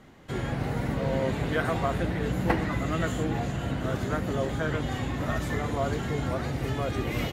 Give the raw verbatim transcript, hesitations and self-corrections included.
بیا هم په اخر کې ټولو نه مننه کوو. جزاک الله خیرا. السلام علیکم ورحمة الله وبرکاته.